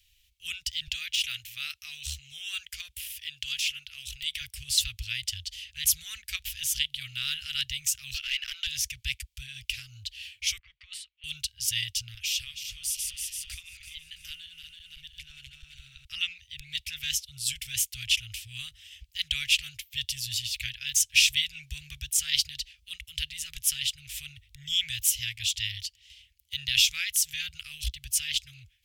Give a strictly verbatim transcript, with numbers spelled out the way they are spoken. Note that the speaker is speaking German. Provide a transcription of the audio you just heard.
Und in Deutschland war auch Mohrenkopf, in Deutschland auch Negerkuss verbreitet. Als Mohrenkopf ist regional allerdings auch ein anderes Gebäck bekannt. Schokokuss und seltener Schaumkuss kommen in allen, allem in Mittelwest- und Südwestdeutschland vor. In Deutschland wird die Süßigkeit als Schwedenbombe bezeichnet und unter dieser Bezeichnung von Niemetz hergestellt. In der Schweiz werden auch die Bezeichnungen